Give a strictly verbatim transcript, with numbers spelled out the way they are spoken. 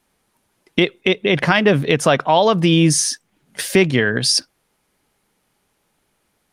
it, it it kind of it's like all of these figures